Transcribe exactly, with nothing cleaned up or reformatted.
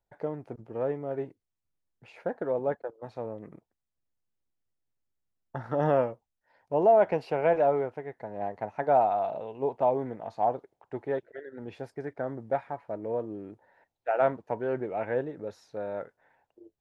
اكونت برايمري، مش فاكر والله، كان مثلا والله ما كان شغال قوي، فاكر كان يعني كان حاجه لقطه قوي من اسعار توكيا، كمان ان مش ناس كتير كمان بتبيعها، فاللي هو ال- سعرها الطبيعي بيبقى غالي بس.